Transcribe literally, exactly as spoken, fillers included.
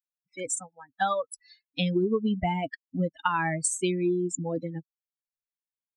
fit someone else. And we will be back with our series, More Than a